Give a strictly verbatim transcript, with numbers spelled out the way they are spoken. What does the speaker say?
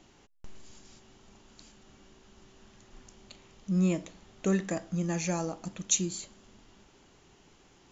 нет только не нажала отучись